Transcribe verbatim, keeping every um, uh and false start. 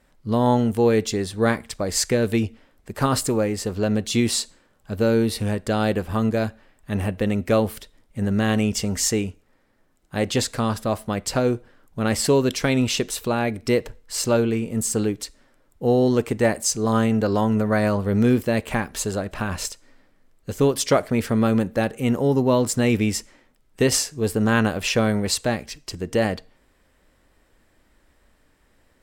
Long voyages racked by scurvy, the castaways of La Méduse are those who had died of hunger and had been engulfed in the man-eating sea. I had just cast off my tow when I saw the training ship's flag dip slowly in salute. All the cadets lined along the rail removed their caps as I passed. The thought struck me for a moment that in all the world's navies, this was the manner of showing respect to the dead.